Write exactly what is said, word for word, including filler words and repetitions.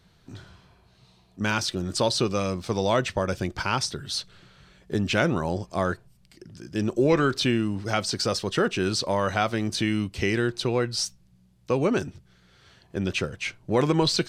masculine. It's also the, for the large part, I think pastors in general are, in order to have successful churches, are having to cater towards the women in the church. What are the most